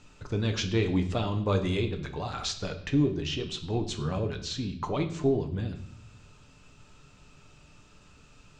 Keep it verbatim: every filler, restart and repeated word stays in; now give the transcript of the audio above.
The next day we found by the aid of the glass that two of the ship's boats were out at sea, quite full of men.